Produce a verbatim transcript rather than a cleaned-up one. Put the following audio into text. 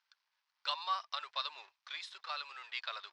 కమ్మ అను పదము క్రీస్తు కాలము నుండి కలదు.